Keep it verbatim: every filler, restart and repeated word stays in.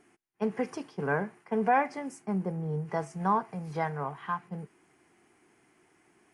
In particular, convergence in the mean does not in general happen